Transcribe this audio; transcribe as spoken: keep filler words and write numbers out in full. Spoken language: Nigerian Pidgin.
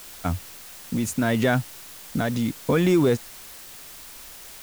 Ah, with Naija, na the only West